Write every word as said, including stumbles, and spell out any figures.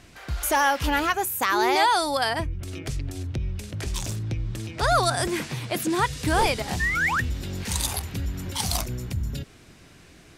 So, can I have a salad? No! Oh, it's not good.